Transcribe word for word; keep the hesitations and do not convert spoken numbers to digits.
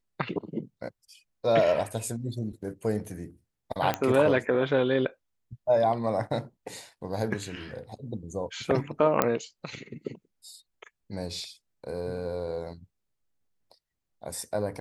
لا، راح تحسبليش البوينت دي. انا عكيت هحسبها لك خالص. يا باشا، ليه لا؟ لا يا عم انا ما بحبش ال... بحب النظام. الشفقة ماشي. ماشي. أه... اسالك